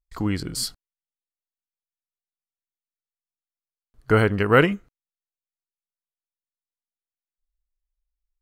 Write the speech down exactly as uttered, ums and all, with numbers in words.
squeezes. Go ahead and get ready.